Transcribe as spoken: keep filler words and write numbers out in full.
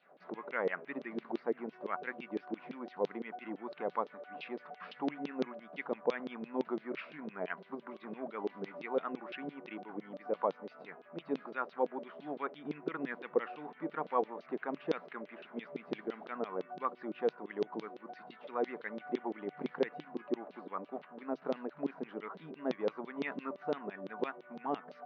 ВКМ передают госагентство. Трагедия случилась во время перевозки опасных веществ в штольне на руднике компании «Многовершинная». Возбуждено уголовное дело о нарушении требований безопасности. Митинг за свободу слова и интернета прошел в Петропавловске-Камчатском, пишут местные телеграм-каналы. В акции участвовали около двадцати человек. Они требовали прекратить блокировку звонков в иностранных мессенджерах и навязывание национального МАКС.